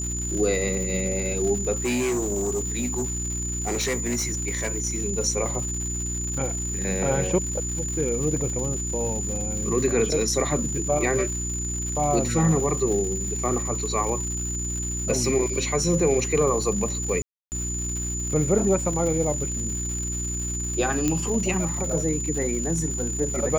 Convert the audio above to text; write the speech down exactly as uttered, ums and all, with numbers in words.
ومبابي ورودريجو. انا شايف فينيسيوس بيخري السيزون ده الصراحه. آه. آه. شفت شفت روديجر كمان اتصاب. روديجر الصراحه يعني ودفاعنا برضو دفاعنا حالته صعبه، بس مش حاسسها تبقى مشكله لو ظبطها كويس. فالفيردي بس اهم حاجه بيلعب باك يمين، يعني المفروض يعمل حركه زي كده، ينزل فالفيردي باك